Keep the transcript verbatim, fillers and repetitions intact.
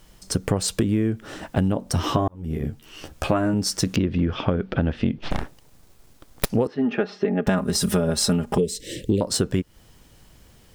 to prosper you and not to harm you, plans to give you hope and a future. What's interesting about this verse, and of course lots of people